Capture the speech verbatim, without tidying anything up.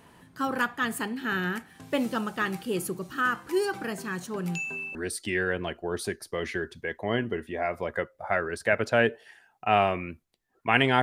เข้ารับการสรรหาเป็นกรรมการเขตสุขภาพเพื่อประชาชน riskier and like worse exposure to Bitcoin but if you have like a high risk appetite um mining